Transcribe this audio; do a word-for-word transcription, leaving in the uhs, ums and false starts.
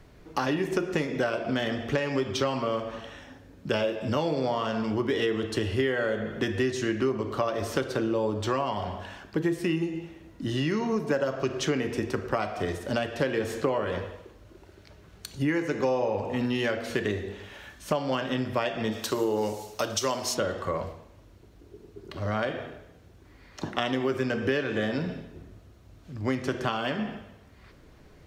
I used to think that, man, playing with drummer, that no one would be able to hear the didgeridoo because it's such a low drum. But you see, use that opportunity to practice. And I tell you a story. Years ago in New York City, someone invited me to a drum circle, all right? And it was in a building, winter time,